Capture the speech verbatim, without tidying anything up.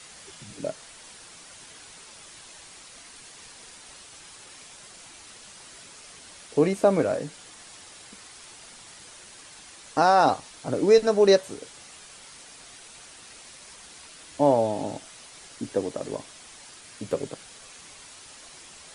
لا.鳥侍。ああ、あの、上登るやつ。ああ、行ったことあるわ。行ったことある。